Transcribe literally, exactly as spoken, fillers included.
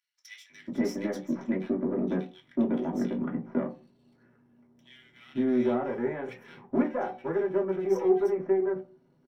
Rotation there since Snake's was a little bit, a little bit longer than mine, so. You got it, and with that, we're going to jump into the opening statements.